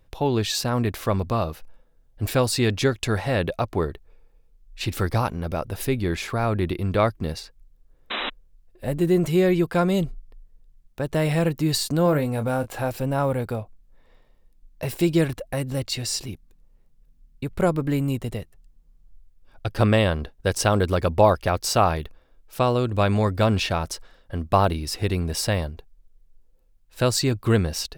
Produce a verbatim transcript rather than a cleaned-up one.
Polish sounded from above, and Felsia jerked her head upward. She'd forgotten about the figure shrouded in darkness. "I didn't hear you come in, but I heard you snoring about half an hour ago. I figured I'd let you sleep. You probably needed it." A command that sounded like a bark outside, followed by more gunshots and bodies hitting the sand. Felsia grimaced